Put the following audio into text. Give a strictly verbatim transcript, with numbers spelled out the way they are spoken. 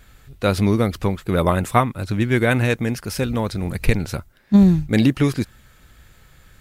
der som udgangspunkt skal være vejen frem. Altså vi vil jo gerne have, at mennesker selv når til nogle erkendelser. Mm. Men lige pludselig